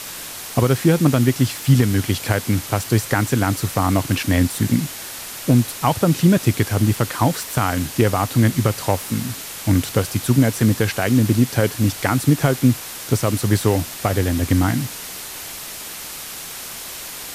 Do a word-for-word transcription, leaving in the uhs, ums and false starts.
Aber dafür hat man dann wirklich viele Möglichkeiten, fast durchs ganze Land zu fahren, auch mit schnellen Zügen. Und auch beim Klimaticket haben die Verkaufszahlen die Erwartungen übertroffen. Und dass die Zugnetze mit der steigenden Beliebtheit nicht ganz mithalten, das haben sowieso beide Länder gemein.